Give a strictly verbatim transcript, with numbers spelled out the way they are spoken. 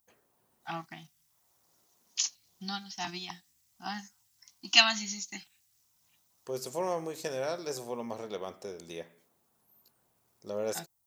Ah, ok. No lo sabía. Ah, ¿y qué más hiciste? Pues de forma muy general, eso fue lo más relevante del día. La verdad es que